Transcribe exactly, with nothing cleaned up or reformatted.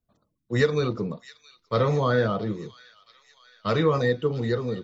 ഉയർന്നു നിൽക്കുന്ന പരമമായ അറിവ് അറിവാണ് ഏറ്റവും ഉയർന്നു നിൽക്കുന്നത്.